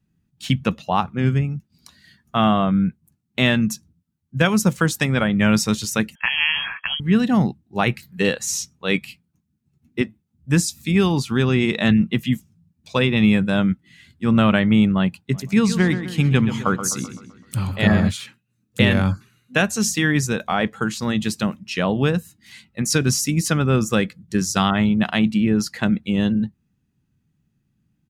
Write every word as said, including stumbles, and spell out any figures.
keep the plot moving. Um, and that was the first thing that I noticed. I was just like, I really don't like this. Like it, this feels really, and if you've played any of them, you'll know what I mean. Like it, it feels, feels very, very Kingdom, Kingdom Heartsy. Oh and, gosh. And yeah. that's a series that I personally just don't gel with. And so to see some of those like design ideas come in